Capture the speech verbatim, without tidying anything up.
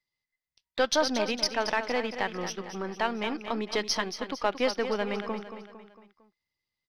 Tots els mèrits caldrà acreditar-los documentalment o mitjançant fotocòpies degudament confeccionades.